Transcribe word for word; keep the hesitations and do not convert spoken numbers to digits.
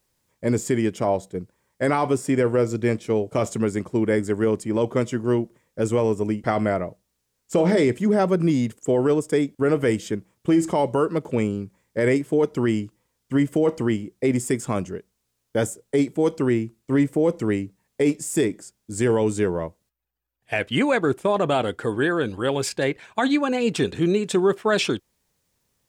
in the city of Charleston. And obviously their residential customers include Exit Realty, Low Country Group, as well as Elite Palmetto. So, hey, if you have a need for real estate renovation, please call Bert McQueen at eight four three, three four three, eight six zero zero. That's eight four three, three four three, eight six zero zero. Have you ever thought about a career in real estate? Are you an agent who needs a refresher?